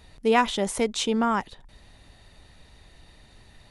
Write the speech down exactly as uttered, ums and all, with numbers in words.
The usher said she might.